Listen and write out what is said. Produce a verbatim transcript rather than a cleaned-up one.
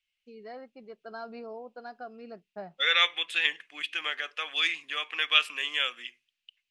इधर कि जितना भी हो उतना कम ही लगता है। अगर आप मुझसे हिंट पूछते मैं कहता वही जो अपने पास नहीं है अभी।